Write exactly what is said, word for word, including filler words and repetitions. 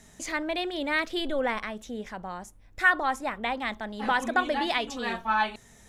ฉันไม่ได้มีหน้าที่ดูแล ไอ ที ค่ะบอสถ้าบอสอยากได้งานตอนนี้บอสก็ต้องไปบี้ ไอ ที